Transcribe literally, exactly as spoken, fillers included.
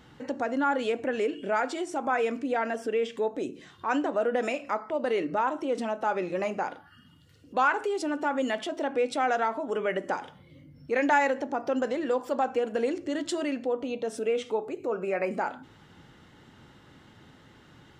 பதினாறு ஏப்ரலில் ராஜ்யசபா எம்பியான சுரேஷ் கோபி அந்த வருடமே அக்டோபரில் பாரதிய ஜனதாவில் இணைந்தார். பாரதிய ஜனதாவின் நட்சத்திர பேச்சாளராக உருவெடுத்தார். இரண்டாயிரத்து பத்தொன்பதில் லோக்சபா தேர்தலில் திருச்சூரில் போட்டியிட்ட சுரேஷ் கோபி தோல்வியடைந்தார்.